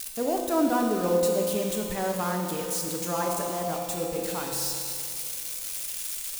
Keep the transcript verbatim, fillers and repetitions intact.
They walked on down the road till they came to a pair of iron gates and a drive that led up to a big house.